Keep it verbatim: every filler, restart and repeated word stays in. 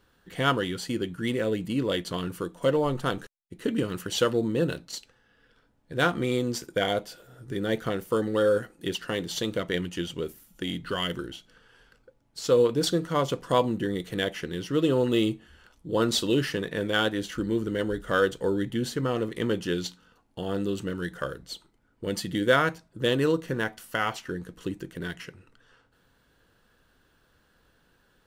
camera, you'll see the green L E D lights on for quite a long time. It could be on for several minutes. And that means that the Nikon firmware is trying to sync up images with the drivers. So this can cause a problem during a connection. There's really only one solution, and that is to remove the memory cards or reduce the amount of images on those memory cards. Once you do that, then it'll connect faster and complete the connection.